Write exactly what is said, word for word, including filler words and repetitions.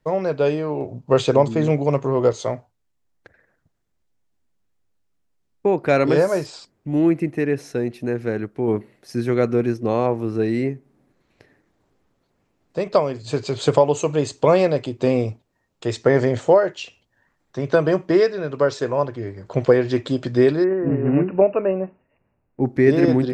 Então, né? Daí o Barcelona fez um gol na prorrogação. Pô, cara, É, mas mas muito interessante, né, velho? Pô, esses jogadores novos aí. tem, então, você falou sobre a Espanha, né? Que tem que a Espanha vem forte. Tem também o Pedro, né, do Barcelona, que é companheiro de equipe dele, é muito Uhum. bom também, né? O Pedro é Pedro, muito